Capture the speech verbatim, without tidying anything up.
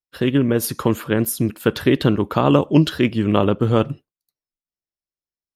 regelmäßig Konferenzen mit Vertretern lokaler und regionaler Behörden.